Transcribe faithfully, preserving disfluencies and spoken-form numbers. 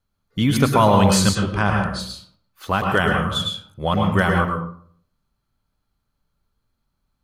Use the following simple patterns. Flat grammars, one grammar,